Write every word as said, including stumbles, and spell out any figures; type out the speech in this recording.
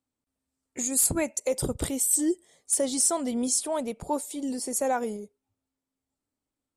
Je souhaite être précis s'agissant des missions et des profils de ces salariés.